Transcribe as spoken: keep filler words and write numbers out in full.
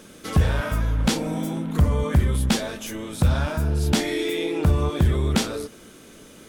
Я укрою, спрячу за спиною раз.